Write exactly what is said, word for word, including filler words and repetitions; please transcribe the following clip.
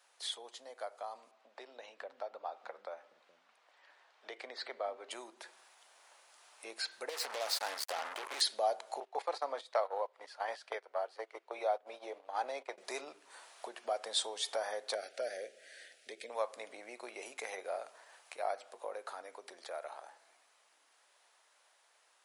सोचने का काम दिल नहीं करता, दिमाग करता है। लेकिन इसके बावजूद एक बड़े से बड़ा साइंसदान जो इस बात को कुफर समझता हो अपनी साइंस के एतबार से कि कोई आदमी ये माने कि दिल कुछ बातें सोचता है, चाहता है, लेकिन वो अपनी बीवी को यही कहेगा कि आज पकौड़े खाने को दिल चाह रहा है,